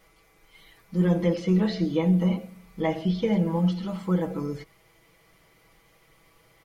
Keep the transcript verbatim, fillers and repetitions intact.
Durante el siglo siguiente, la efigie del monstruo fue reproducida.